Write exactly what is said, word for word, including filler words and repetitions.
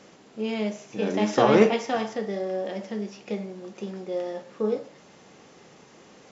yes yes I saw I saw I saw the I saw the chicken eating the food